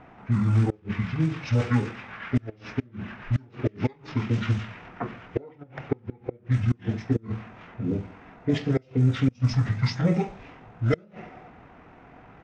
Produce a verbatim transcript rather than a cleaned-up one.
переиграл победил, смотрел, у нас строй не расползается, это очень важно, когда полки держат строй. Вот. То, что у нас получилось не суть строго, но